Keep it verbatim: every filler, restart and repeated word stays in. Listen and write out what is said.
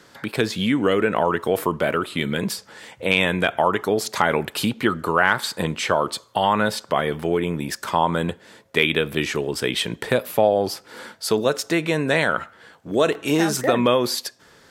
because you wrote an article for Better Humans, and the article's titled Keep Your Graphs and Charts Honest by Avoiding These Common Data Visualization Pitfalls. So let's dig in there. What is the most